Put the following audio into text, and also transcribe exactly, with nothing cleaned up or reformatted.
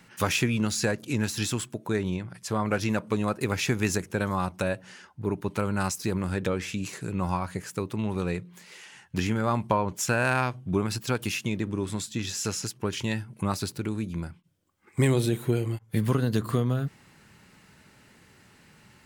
vaše výnosy, ať investoři jsou spokojení, ať se vám daří naplňovat i vaše vize, které máte, oboru potravinářství a mnohé dalších nohách, jak jste o tom mluvili. Držíme vám palce a budeme se třeba těšit někdy v budoucnosti, že se zase společně u nás ve studiu uvidíme. My moc děkujeme. Výborně děkujeme.